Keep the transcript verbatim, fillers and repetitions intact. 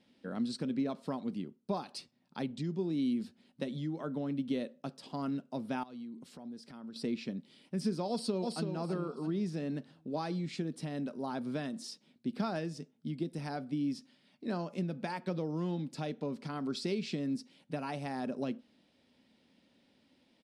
Here, I'm just going to be upfront with you. But I do believe that you are going to get a ton of value from this conversation. And this is also, also another uh, reason why you should attend live events, because you get to have these, you know, in the back of the room type of conversations that I had, like